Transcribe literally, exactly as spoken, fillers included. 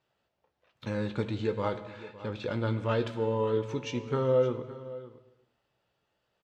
Äh, ich könnte hier aber halt, hier habe ich die anderen White Wall, Fuji Pearl,